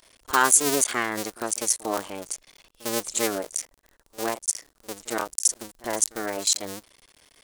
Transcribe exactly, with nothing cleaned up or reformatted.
Passing his hand across his forehead, he withdrew it, wet with drops of perspiration,